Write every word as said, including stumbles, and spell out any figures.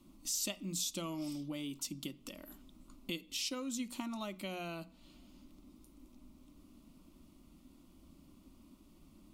set in stone way to get there. It shows you kind of like a